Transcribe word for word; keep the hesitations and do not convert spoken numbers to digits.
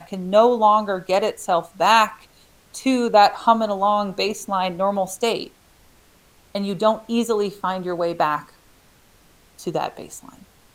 can no longer get itself back to that humming along baseline normal state. And you don't easily find your way back to that baseline.